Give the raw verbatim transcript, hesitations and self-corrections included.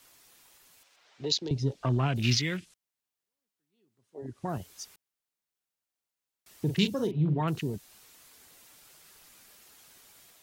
This makes it a lot easier for your clients. The people that you want to